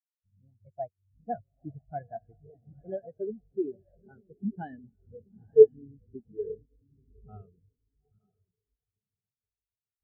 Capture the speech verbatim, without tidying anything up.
Yeah. It's like, no, he's just part of that situation. And, and so this is key. Um, so sometimes Satan figures um,